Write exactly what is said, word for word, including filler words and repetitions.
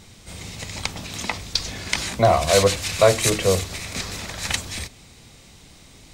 Now, I would like you to